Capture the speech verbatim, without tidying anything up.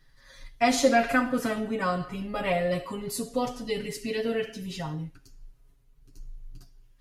Esce dal campo sanguinante in barella e con il supporto del respiratore artificiale.